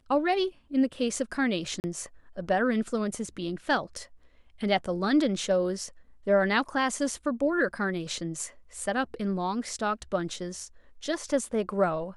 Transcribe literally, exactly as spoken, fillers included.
Already, in the case of carnations, a better influence is being felt, and at the London shows, there are now classes for border carnations, set up in long-stalked bunches, just as they grow,